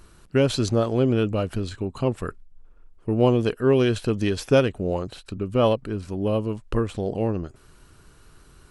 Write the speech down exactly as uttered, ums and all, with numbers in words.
Dress is not limited by physical comfort, for one of the earliest of the aesthetic wants to develop is the love of personal ornament.